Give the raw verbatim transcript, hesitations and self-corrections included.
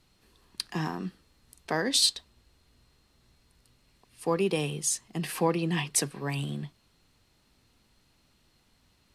Um, first, forty days and forty nights of rain.